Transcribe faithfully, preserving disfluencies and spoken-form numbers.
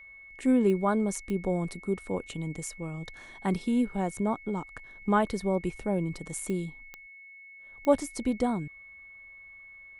Truly one must be born to good fortune in this world, and he who has not luck might as well be thrown into the sea. What is to be done?